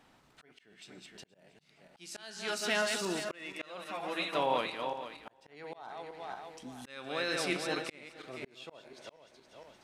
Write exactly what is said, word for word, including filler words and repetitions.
Quizás yo sea su predicador favorito hoy. hoy. Le voy a decir por qué.